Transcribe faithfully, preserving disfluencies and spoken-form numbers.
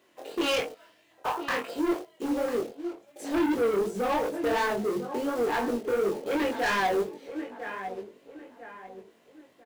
can't, I can't even tell you the results that I've been feeling. I've been feeling energized.